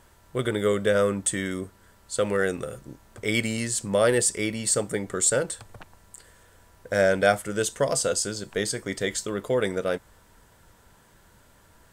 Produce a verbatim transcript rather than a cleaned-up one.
we're going to go down to somewhere in the eighties, minus eighty something percent. And after this processes, it basically takes the recording that I